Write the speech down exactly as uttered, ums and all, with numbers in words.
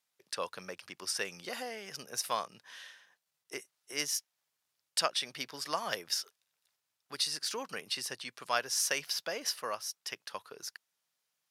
TikTok and making people sing, yay, isn't this fun? It is touching people's lives, which is extraordinary. And she said you provide a safe space for us TikTokers.